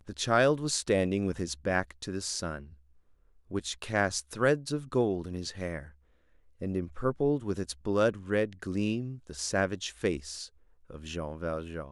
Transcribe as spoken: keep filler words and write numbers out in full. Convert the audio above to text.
The child was standing with his back to the sun, which cast threads of gold in his hair, and empurpled with its blood-red gleam the savage face of Jean Valjean.